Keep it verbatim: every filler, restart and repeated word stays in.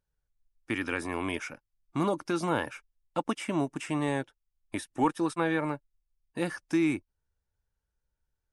— передразнил Миша. «Много ты знаешь. А почему починяют? Испортилось, наверное. Эх ты!»